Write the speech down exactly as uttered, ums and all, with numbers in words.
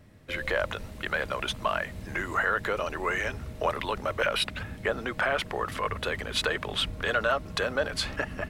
Your captain, you may have noticed my new haircut on your way in. Wanted to look my best. Getting the new passport photo taken at Staples. In and out in ten minutes.